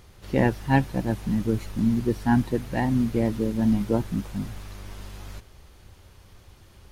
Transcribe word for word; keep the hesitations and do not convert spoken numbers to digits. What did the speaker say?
که از هر طرف نگاش کنی به سمتت برمیگرده و نگات میکنه.